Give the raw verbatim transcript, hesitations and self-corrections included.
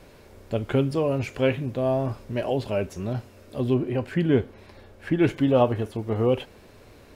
dann können sie auch entsprechend da mehr ausreizen, ne? Also ich habe viele, viele Spieler, habe ich jetzt so gehört,